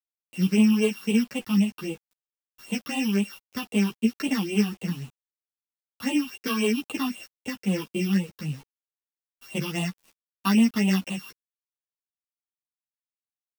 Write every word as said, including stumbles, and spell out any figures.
自分へすることなく、世界へ吸ったてをいくら言おうとも、パリストへいくら吸ったてを言われてよ。それがあなたやです。